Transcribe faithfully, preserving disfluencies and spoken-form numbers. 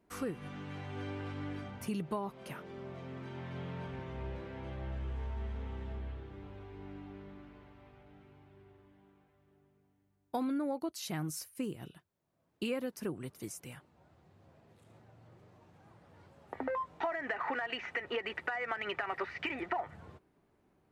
sju. Tillbaka. Om något känns fel är det troligtvis det. Har den där journalisten Edith Bergman inget annat att skriva om?